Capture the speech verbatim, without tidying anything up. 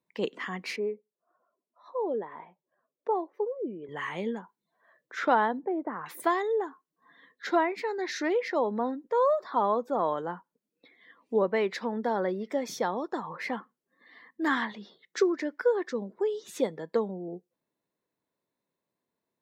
给它吃。后来暴风雨来了，船被打翻了，船上的水手们都逃走了。我被冲到了一个小岛上，那里住着各种危险的动物。